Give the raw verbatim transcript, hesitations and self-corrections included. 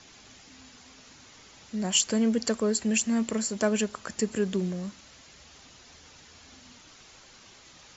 на что-нибудь такое смешное просто так же как и ты придумала